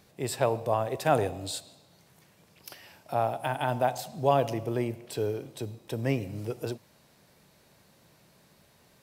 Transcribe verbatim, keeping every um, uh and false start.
is held by Italians. Uh, and that's widely believed to, to, to mean that there's